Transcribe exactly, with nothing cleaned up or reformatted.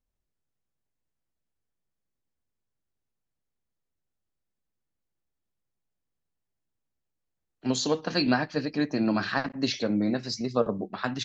بص، بتفق معاك في فكره انه ما حدش كان بينافس ليفربول، ما حدش